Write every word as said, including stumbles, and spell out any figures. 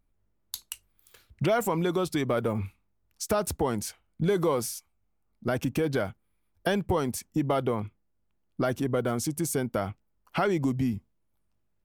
Drive from Lagos to Ibadan. Start point, Lagos, like Ikeja. End point, Ibadan, like Ibadan city center. How e go be?